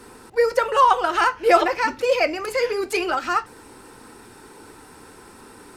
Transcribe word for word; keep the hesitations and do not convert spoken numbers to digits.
วิวจำลองเหรอคะเดี๋ยวนะคะที่เห็นนี่ไม่ใช่วิวจริงเหรอคะ